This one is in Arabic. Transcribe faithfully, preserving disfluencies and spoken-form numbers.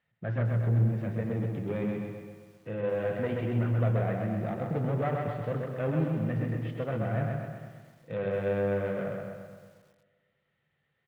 مثلا في كوميدي مثلا زي ماجد الكدواني، آه، هتلاقي كريم محمود عبد العزيز. اعتقد ان هو بيعرف يختار قوي الناس اللي بتشتغل معاه. آه،